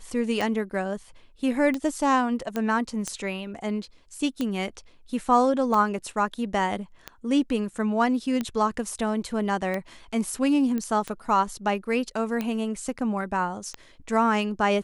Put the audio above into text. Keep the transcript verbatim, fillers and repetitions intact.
through the undergrowth, he heard the sound of a mountain stream, and, seeking it, he followed along its rocky bed, leaping from one huge block of stone to another, and swinging himself across by great overhanging sycamore boughs, drawing by a